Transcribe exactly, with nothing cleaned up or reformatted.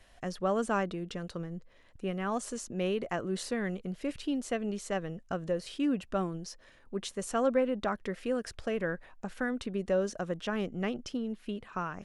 as well as I do, gentlemen, the analysis made at Lucerne in fifteen seventy-seven of those huge bones, which the celebrated Doctor Felix Plater affirmed to be those of a giant nineteen feet high.